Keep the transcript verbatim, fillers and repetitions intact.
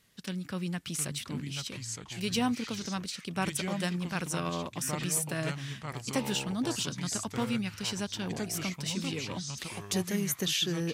czytelnikowi napisać czytelnikowi w tym liście. Napisać, Wiedziałam tylko, że to ma być takie bardzo ode mnie, bardzo osobiste. Bardzo I tak wyszło, no dobrze, no to opowiem, jak to się zaczęło i, tak i skąd wyszło, to się no wzięło. No to Czy to jest też